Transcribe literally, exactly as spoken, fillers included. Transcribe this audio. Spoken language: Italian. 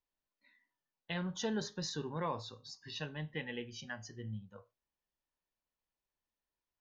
È un uccello spesso rumoroso, specialmente nelle vicinanze del nido.